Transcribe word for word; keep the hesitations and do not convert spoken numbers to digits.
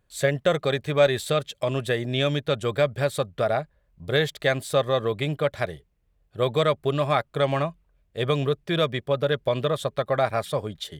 Centre କରିଥିବା research ଅନୁଯାୟୀ ନିୟମିତ ଯୋଗାଭ୍ୟାସ ଦ୍ୱାରା ବ୍ରେଷ୍ଟ କ୍ୟାନ୍ସରର ରୋଗୀଙ୍କଠାରେ ରୋଗର ପୁନଃଆକ୍ରମଣ ଏବଂ ମୃତ୍ୟୁର ବିପଦରେ ପନ୍ଦର ଶତକଡ଼ା ହ୍ରାସ ହୋଇଛି ।